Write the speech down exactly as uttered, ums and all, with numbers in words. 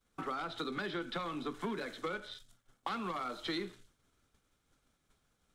In contrast to the measured tones of food experts, UNRWA's chief